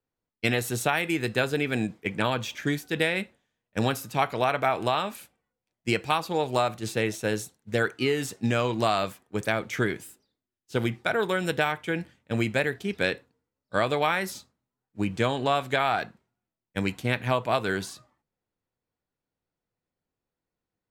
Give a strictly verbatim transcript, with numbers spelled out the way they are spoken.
in a society that doesn't even acknowledge truth today and wants to talk a lot about love, the apostle of love to say says there is no love without truth. So we better learn the doctrine and we better keep it, or otherwise we don't love God and we can't help others